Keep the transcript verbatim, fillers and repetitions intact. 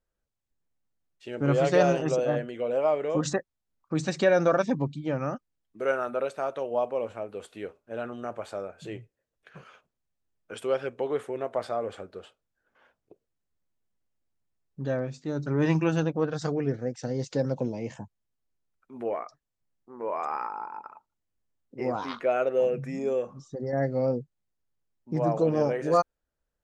Si me Pero pudiera fuiste, quedar en lo de mi colega, bro. Fuiste, fuiste a esquiar a Andorra hace poquillo, ¿no? Bro, en Andorra estaba todo guapo los saltos, tío. Eran una pasada, sí. Estuve hace poco y fue una pasada los saltos. Ya ves, tío. Tal vez incluso te encuentras a Willy Rex ahí esquiando con la hija. Buah. Buah. Qué Buah. picardo, tío. Sería God. Y Buah, tú como, Willy Rex es-